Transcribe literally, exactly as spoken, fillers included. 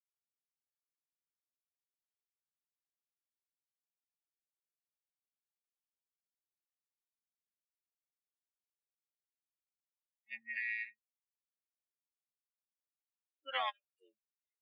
Uhum. Pronto.